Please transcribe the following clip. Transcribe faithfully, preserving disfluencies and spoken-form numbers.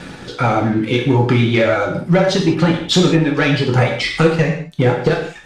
Um, it will be uh, relatively clean, sort of in the range of the page. Okay. Yeah. Yeah.